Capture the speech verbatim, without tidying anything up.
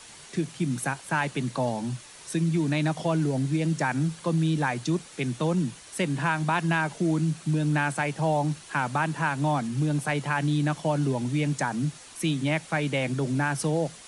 ถูกทิ่มสะทรายเป็นกองซึ่งอยู่ในนครหลวงเวียงจันทน์ก็มีหลายจุดเป็นต้นเส้นทางบ้านนาคูนเมืองนาไซทองหาบ้านทางอนเมืองไซธานีนครหลวงเวียงจันทน์สี่แยกไฟแดงดงนาโซก